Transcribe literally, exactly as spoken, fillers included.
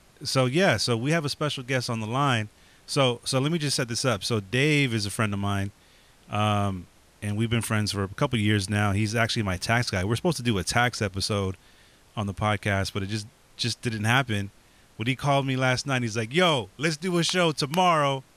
So yeah, so we have a special guest on the line. So so let me just set this up. So Dave is a friend of mine, um, and we've been friends for a couple of years now. He's actually my tax guy. We're supposed to do a tax episode on the podcast, but it just just didn't happen. When he called me last night, he's like, "Yo, let's do a show tomorrow."